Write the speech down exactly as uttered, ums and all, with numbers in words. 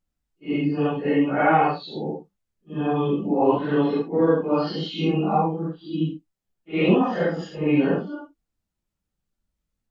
eles não terem braço, no, o outro em outro corpo, eu assisti algo que tem uma certa semelhança,